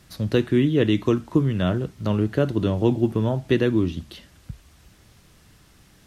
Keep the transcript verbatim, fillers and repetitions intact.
sont accueillis à l'école communale dans le cadre d'un regroupement pédagogique.